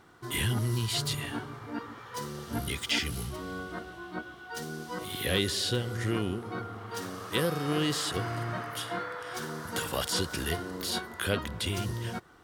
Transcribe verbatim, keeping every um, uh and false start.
И амнистия ни к чему. Я и сам живу первый сорт, двадцать лет как день